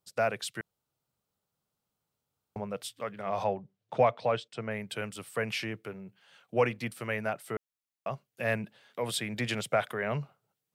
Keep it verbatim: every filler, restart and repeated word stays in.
that experience. Someone that's, you know, I hold quite close to me in terms of friendship and what he did for me in that first year. And obviously Indigenous background,